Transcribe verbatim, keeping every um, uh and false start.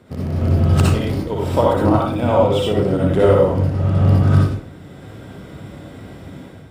Can't go fucking rotten hell, that's where they're gonna go.